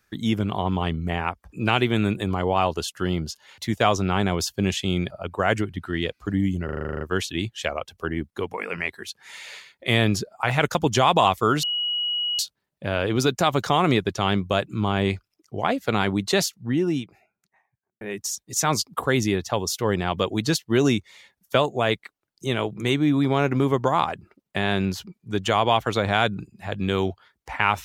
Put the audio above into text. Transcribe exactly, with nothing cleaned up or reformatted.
even on my map, not even in, in my wildest dreams. two thousand nine, I was finishing a graduate degree at Purdue University. Shout out to Purdue, go Boilermakers. And I had a couple job offers. Uh, it was a tough economy at the time, but my wife and I, we just really, it's it sounds crazy to tell the story now, but we just really felt like, you know, maybe we wanted to move abroad. And the job offers I had had no path